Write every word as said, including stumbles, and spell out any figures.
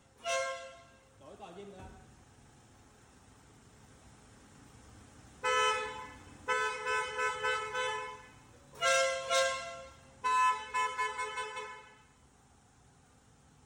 Đổi còi zin nữa.